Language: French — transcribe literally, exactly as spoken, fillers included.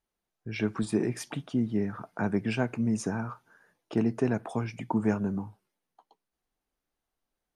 Je vous ai expliqué hier, avec Jacques Mézard, quelle était l'approche du Gouvernement.